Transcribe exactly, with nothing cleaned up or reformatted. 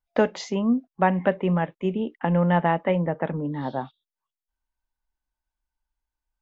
Tots cinc van patir martiri en una data indeterminada.